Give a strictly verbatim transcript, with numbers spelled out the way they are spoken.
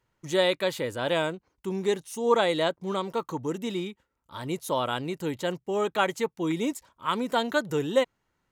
तुज्या एका शेजाऱ्यान तुमगेर चोर आयल्यात म्हूण आमकां खबर दिली आनी चोरांनी थंयच्यान पळ काडचे पयलींच आमी तांकां धरले.